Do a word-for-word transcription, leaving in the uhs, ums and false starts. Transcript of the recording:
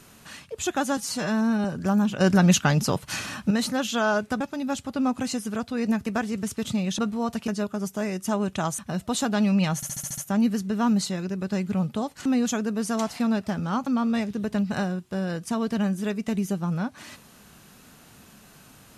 i przekazać dla, nas, dla mieszkańców. Myślę, że to, ponieważ po tym okresie zwrotu jednak najbardziej bezpieczniejsze, żeby było takie działka zostaje cały czas w posiadaniu miasta. Nie wyzbywamy się jak gdyby tej gruntów. Mamy już jak gdyby załatwiony temat, mamy jak gdyby ten cały teren zrewitalizowany.